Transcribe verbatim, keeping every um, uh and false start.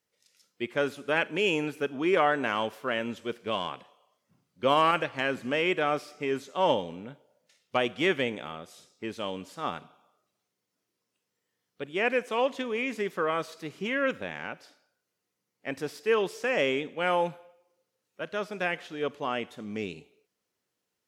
because that means that we are now friends with God. God has made us his own by giving us his own Son. But yet it's all too easy for us to hear that and to still say, well, that doesn't actually apply to me.